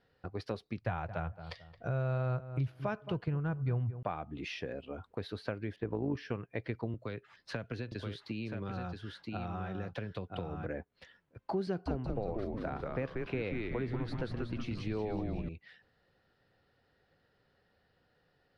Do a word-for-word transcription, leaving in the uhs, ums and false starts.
a questa ospitata. Uh, il fatto che non abbia un publisher, questo Star Drift Evolution, e che comunque sarà presente su Steam, sarà presente su Steam uh, il trenta ottobre. Uh, cosa comporta? Perché? Perché? Quali sono state le decisioni?